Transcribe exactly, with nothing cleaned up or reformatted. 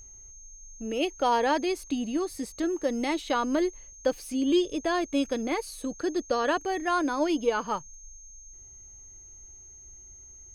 में कारा दे stereo system कन्नै शामल तफसीली हिदायतें कन्नै सुखद तौरा पर र्हाना होई गेआ हा।